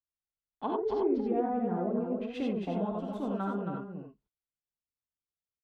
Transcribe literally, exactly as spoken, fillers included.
ɔmkyere biara na wɔne twetwe nkɔmmɔ toto nam no.